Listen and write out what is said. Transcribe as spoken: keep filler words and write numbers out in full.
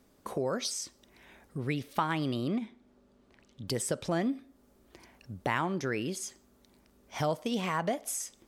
course, refining, discipline, boundaries, healthy habits,